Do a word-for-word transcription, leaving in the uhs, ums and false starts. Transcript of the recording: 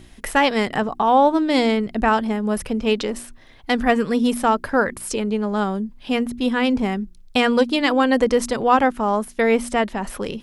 Excitement of all the men about him was contagious, and presently he saw Kurt standing alone, hands behind him, and looking at one of the distant waterfalls very steadfastly.